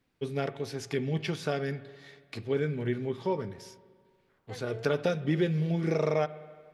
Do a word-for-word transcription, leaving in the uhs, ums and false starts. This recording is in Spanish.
Los narcos es que muchos saben que pueden morir muy jóvenes. O sea, tratan, viven muy rápido